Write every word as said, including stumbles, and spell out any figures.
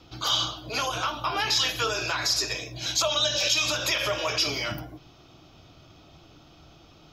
You know what? I'm, I'm actually feeling nice today. So I'm going to let you choose a different one, Junior.